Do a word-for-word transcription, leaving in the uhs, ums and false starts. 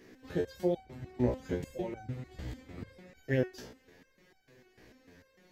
Pitfall, not Pitfall. It's